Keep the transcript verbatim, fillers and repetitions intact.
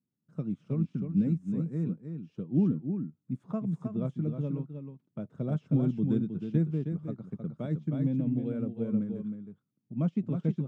הראשון של בני ישראל, שאול, נבחר בסדרה של הגרלות. בהתחלה שמואל בודד את השבט, ואחר כך את הבית שממנו אמור היה לבוא המלך. ומה שהתרחש